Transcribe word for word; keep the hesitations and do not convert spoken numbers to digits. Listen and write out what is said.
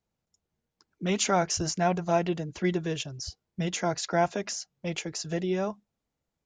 Matrox is now divided in three divisions: Matrox Graphics, Matrox Video,